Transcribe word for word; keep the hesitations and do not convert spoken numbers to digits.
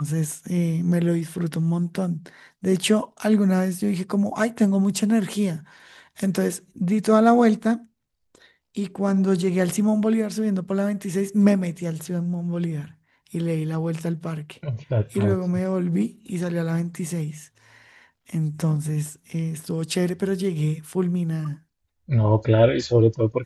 Entonces, eh, me lo disfruto un montón. De hecho, alguna vez yo dije como, ay, tengo mucha energía. Entonces, di toda la vuelta y cuando llegué al Simón Bolívar subiendo por la veintiséis me metí al Simón Bolívar y le di la vuelta al parque. Y luego me devolví y salí a la veintiséis. Entonces, eh, estuvo chévere, pero llegué fulminada. No, claro, y sobre todo